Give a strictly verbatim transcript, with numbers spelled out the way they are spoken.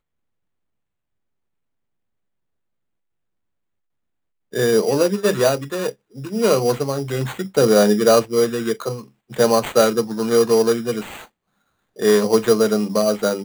Ee, olabilir ya, bir de bilmiyorum, o zaman gençlik tabii, hani biraz böyle yakın temaslarda bulunuyor da olabiliriz. Ee, hocaların bazen